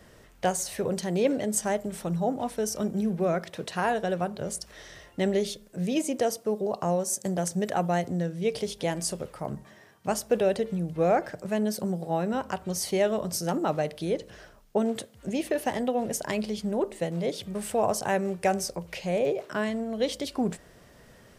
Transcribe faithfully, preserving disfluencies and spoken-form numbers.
das für Unternehmen in Zeiten von Homeoffice und New Work total relevant ist, nämlich wie sieht das Büro aus, in das Mitarbeitende wirklich gern zurückkommen? Was bedeutet New Work, wenn es um Räume, Atmosphäre und Zusammenarbeit geht? Und wie viel Veränderung ist eigentlich notwendig, bevor aus einem ganz okay ein richtig gut?